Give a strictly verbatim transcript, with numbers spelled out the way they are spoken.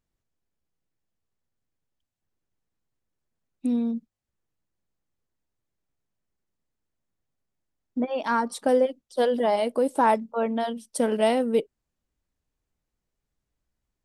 हम्म। नहीं, आजकल एक चल रहा है, कोई फैट बर्नर चल रहा है।